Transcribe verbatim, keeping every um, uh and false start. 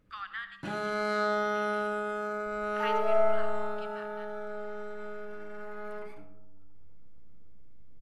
ก่อนหน้านี้ใครจะไปรู้ล่ะคิดแบบนั้น